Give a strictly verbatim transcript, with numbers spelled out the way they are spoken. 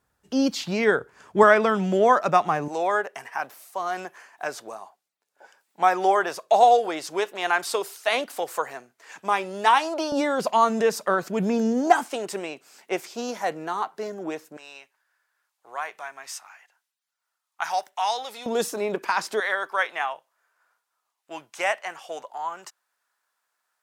each year, where I learned more about my Lord and had fun as well. My Lord is always with me, and I'm so thankful for him. My ninety years on this earth would mean nothing to me if he had not been with me right by my side. I hope all of you listening to Pastor Eric right now will get and hold on to